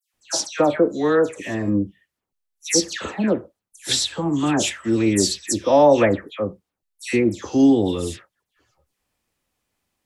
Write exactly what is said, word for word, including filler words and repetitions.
stuff at work, and it's kind of, there's so much really. It's, it's all like a big pool of